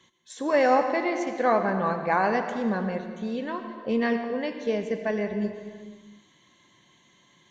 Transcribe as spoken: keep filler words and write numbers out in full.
Sue opere si trovano a Galati, Mamertino e in alcune chiese palermitane.